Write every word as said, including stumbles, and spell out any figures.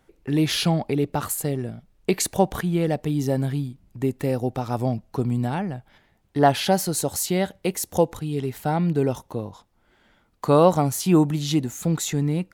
Les champs et les parcelles expropriaient la paysannerie des terres auparavant communales. La chasse aux sorcières expropriait les femmes de leur corps. Corps ainsi obligés de fonctionner